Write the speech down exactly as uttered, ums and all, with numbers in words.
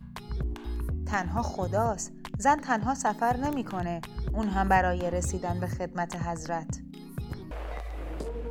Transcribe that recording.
تنها خداست. زن تنها سفر نمی کنه، اون هم برای رسیدن به خدمت حضرت.